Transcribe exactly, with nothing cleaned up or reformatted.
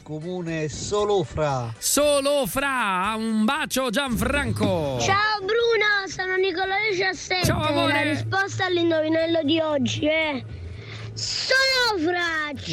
comune Solofra. Solofra, un bacio Gianfranco. Ciao Bruno, sono Nicola diciassette. Ciao amore. La risposta all'indovinello di oggi è Solofra.